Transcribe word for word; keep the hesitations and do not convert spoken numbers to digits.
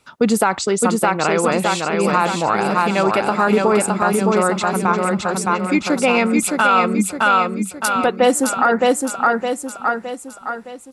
Which is actually something is actually that I wish that we had more of. You know, we get the Hardy Boys and Hardy George come back in person in future games. Future games. But this is our, this is our, this is our, this is our, this is